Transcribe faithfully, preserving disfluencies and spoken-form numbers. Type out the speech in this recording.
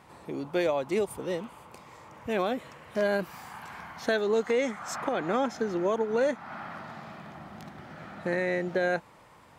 it would be ideal for them. Anyway, um, let's have a look here. It's quite nice, there's a wattle there. And uh,